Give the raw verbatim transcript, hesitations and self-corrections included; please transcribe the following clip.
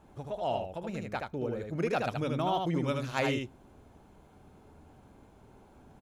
เขาก็ออกเขาไม่เห็นกักตัวเลยกูไม่ได้กลับจากเมืองนอกกูอยู่เมืองไทย